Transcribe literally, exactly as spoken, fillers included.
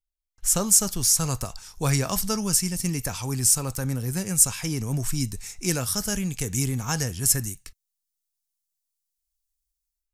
صلصة السلطة، وهي أفضل وسيلة لتحويل السلطة من غذاء صحي ومفيد إلى خطر كبير على جسدك.